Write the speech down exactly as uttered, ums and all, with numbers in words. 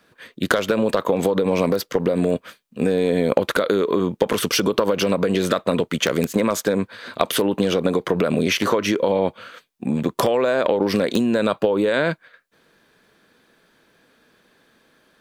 i każdemu taką wodę można bez problemu yy, odka- yy, po prostu przygotować, że ona będzie zdatna do picia, więc nie ma z tym absolutnie żadnego problemu. Jeśli chodzi o kolę, o różne inne napoje,